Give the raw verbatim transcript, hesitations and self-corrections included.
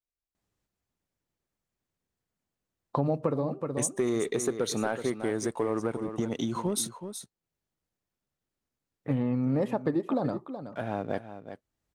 ¿Cómo, perdón, perdón? Este, este personaje que es de color verde tiene hijos. En esa película no. Ah, de-